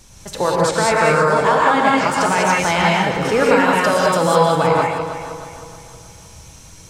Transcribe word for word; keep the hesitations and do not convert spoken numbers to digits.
or prescriber will outline a customized plan with clear milestones along the way.